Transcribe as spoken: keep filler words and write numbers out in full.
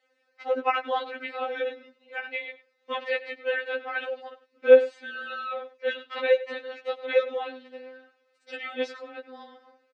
هذا بعد واضربها يعني وجدت بين المعلومة بس القرية التقرير والسجون يسكنها